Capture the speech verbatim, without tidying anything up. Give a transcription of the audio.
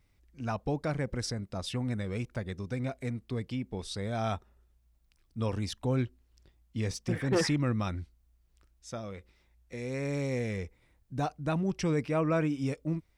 la poca representación N B Aista que tú tengas en tu equipo, sea Norris Cole y Stephen Zimmerman, ¿sabes? Eh, da, da mucho de qué hablar y, y es un